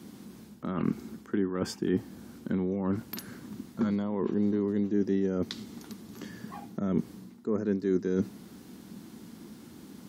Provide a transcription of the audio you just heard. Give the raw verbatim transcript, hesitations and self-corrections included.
um, pretty rusty and worn. And now what we're going to do, we're going to do the, uh, um, go ahead and do the